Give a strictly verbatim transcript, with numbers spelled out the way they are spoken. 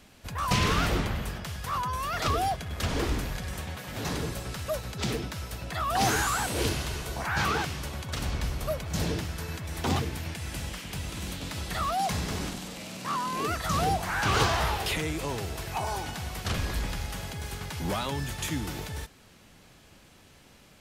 K O. Round two.